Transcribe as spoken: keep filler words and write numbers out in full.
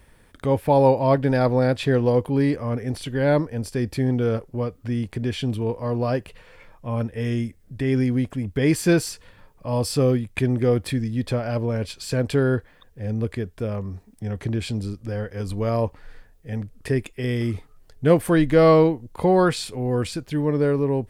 Go follow Ogden Avalanche here locally on Instagram and stay tuned to what the conditions will are like on a daily, weekly basis. Also, you can go to the Utah Avalanche Center and look at um, you know conditions there as well, and take a Know Before You Go course or sit through one of their little